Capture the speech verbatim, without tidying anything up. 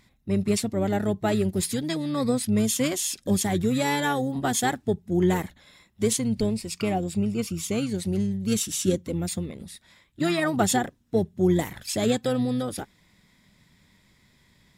me empiezo a probar la ropa y en cuestión de uno o dos meses, o sea, yo ya era un bazar popular. De ese entonces, que era dos mil dieciséis, dos mil diecisiete más o menos. Yo ya era un bazar popular, o sea, ya todo el mundo, o sea,